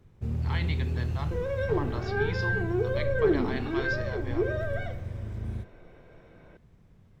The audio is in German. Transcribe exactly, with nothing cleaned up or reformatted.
In einigen Ländern kann man das Visum direkt bei der Einreise erwerben.